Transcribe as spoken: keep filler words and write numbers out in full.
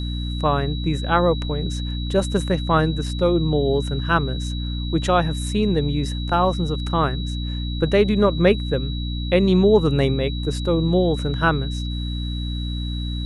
find these arrow points just as they find the stone mauls and hammers, which I have seen them use thousands of times, but they do not make them any more than they make the stone mauls and hammers.